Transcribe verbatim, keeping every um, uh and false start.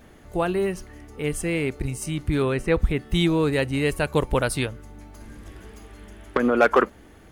¿Cuál es ese principio, ese objetivo de allí de esta corporación? Bueno, la corporación